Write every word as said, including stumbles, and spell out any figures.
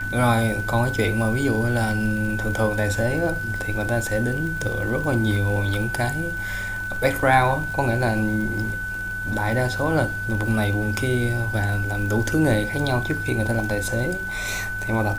Rồi còn cái chuyện mà ví dụ là thường thường tài xế á, thì người ta sẽ đến từ rất là nhiều những cái background á, có nghĩa là đại đa số là vùng này vùng kia và làm đủ thứ nghề khác nhau trước khi người ta làm tài xế. Thì mà đặt